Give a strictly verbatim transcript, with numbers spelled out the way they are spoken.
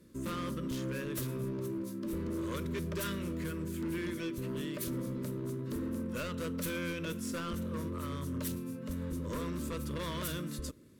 Farben schwelgen und Gedankenflügel kriegen, Wörter, Töne zart umarmen, unverträumt